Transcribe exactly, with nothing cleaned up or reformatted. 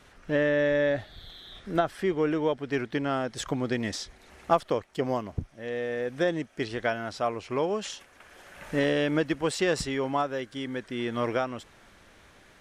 Ε, να φύγω λίγο από τη ρουτίνα της Κομοτηνής. Αυτό και μόνο. Ε, δεν υπήρχε κανένας άλλος λόγος. Ε, με εντυπωσίασε η ομάδα εκεί με την οργάνωση.